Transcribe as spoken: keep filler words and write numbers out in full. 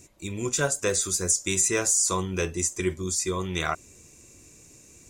y muchas de sus especies son de distribución near.